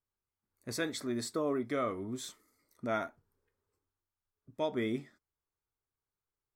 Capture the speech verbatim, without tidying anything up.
essentially the story goes that Bobby